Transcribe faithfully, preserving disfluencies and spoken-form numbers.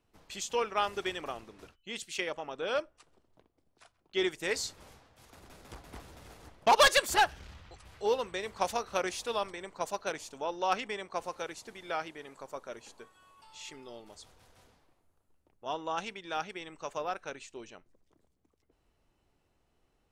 Pistol roundu benim roundumdur. Hiçbir şey yapamadım. Geri vites. Babacım sen... Oğlum benim kafa karıştı lan. Benim kafa karıştı. Vallahi benim kafa karıştı. Billahi benim kafa karıştı. Şimdi olmaz. Vallahi billahi benim kafalar karıştı hocam.